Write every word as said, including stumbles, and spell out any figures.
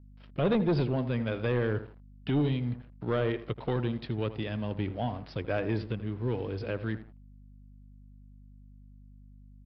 But I think this is one thing that they're doing right according to what the M L B wants. Like, that is the new rule, is every